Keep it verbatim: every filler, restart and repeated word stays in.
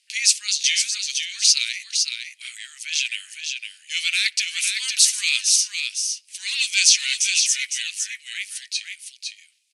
Peace for us Jews and with foresight. Wow, you're a visionary. visionary. You have enacted reforms for us. For all of this, Your Excellency, we are very grateful to you.